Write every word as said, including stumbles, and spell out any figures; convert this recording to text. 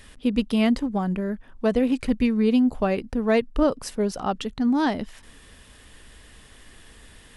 He began to wonder whether he could be reading quite the right books for his object in life.